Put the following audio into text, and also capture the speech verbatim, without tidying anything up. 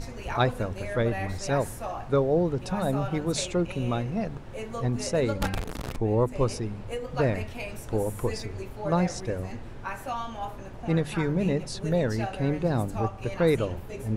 I felt afraid myself, though all the time he was stroking my head and saying, "Poor pussy, there, poor pussy, lie still." In a few minutes, Mary came down with the cradle and